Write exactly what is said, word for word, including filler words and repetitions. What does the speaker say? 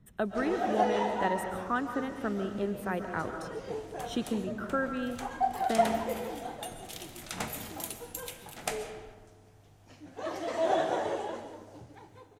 A breed of woman that is confident from the inside out. She can be curvy, thin,